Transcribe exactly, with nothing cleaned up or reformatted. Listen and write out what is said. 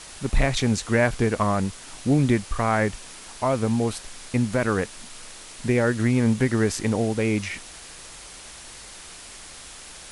The passions grafted on wounded pride are the most inveterate. They are green and vigorous in old age.